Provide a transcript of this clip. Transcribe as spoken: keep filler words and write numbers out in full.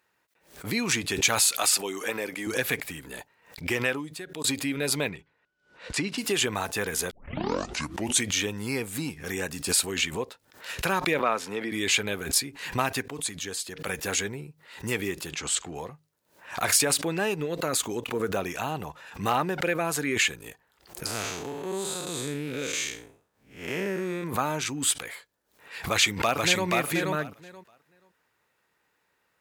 Využite čas a svoju energiu efektívne. Generujte pozitívne zmeny. Cítite, že máte rezervu? Máte pocit, že nie vy riadite svoj život? Trápia vás nevyriešené veci? Máte pocit, že ste preťažení? Neviete, čo skôr? Ak ste aspoň na jednu otázku odpovedali áno, máme pre vás riešenie. Váš úspech. Vašim partnerom je firma...